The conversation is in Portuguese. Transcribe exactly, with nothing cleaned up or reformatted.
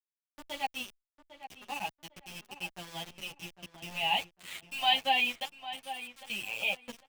Você já tem, você já tem barato, né? Tem, tem celular de três mil, cinco mil reais, mas ainda, mas ainda, sim, é,